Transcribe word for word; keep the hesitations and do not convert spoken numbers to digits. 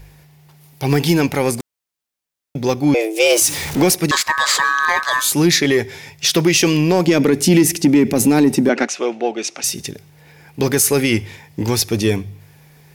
Помоги нам провозгласить благую весть, Господи, чтобы слышали, чтобы еще многие обратились к Тебе и познали Тебя как своего Бога и Спасителя. Благослови, Господи,